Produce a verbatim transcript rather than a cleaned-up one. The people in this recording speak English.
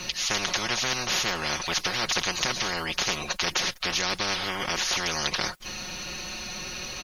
Senguttuvan Phera was perhaps a contemporary king, Gajabbahu of Sri Lanka.